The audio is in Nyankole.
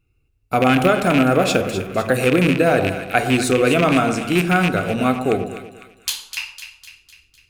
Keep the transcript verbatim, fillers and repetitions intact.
Abantu ataano na bashatu bakaheebwa emidaari ah'izooba ry'amamanzi g'ihanga omwaka ogu.